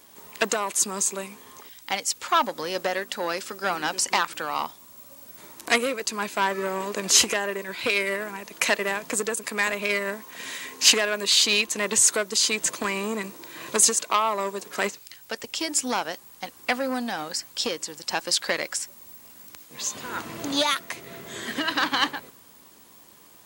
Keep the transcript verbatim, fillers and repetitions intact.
Adults, mostly. And it's probably a better toy for grown-ups after all. I gave it to my five-year-old, and she got it in her hair, and I had to cut it out because it doesn't come out of hair. She got it on the sheets, and I had to scrub the sheets clean, and it was just all over the place. But the kids love it, and everyone knows kids are the toughest critics. Stop. Yuck.